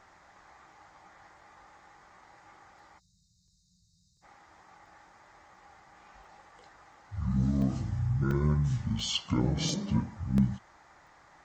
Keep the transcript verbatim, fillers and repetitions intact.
Man disgusted with